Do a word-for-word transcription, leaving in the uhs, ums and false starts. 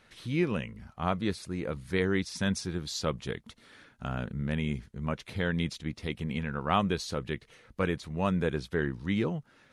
Healing, obviously a very sensitive subject. Uh, many, much care needs to be taken in and around this subject, but it's one that is very real.